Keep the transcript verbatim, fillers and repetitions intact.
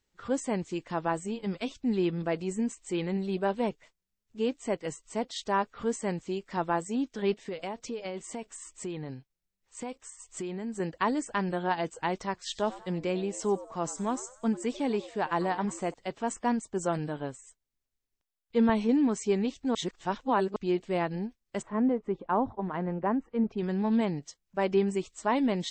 Crescency-Cover sie im echten Leben bei diesen Szenen lieber weg. G Z S Z stark Crescency-Cover sie dreht für R T L Sexszenen. Sexszenen sind alles andere als Alltagsstoff im Daily Soap-Kosmos und sicherlich für alle am Set etwas ganz Besonderes. Immerhin muss hier nicht nur Fachball gespielt werden, es handelt sich auch um einen ganz intimen Moment, bei dem sich zwei Menschen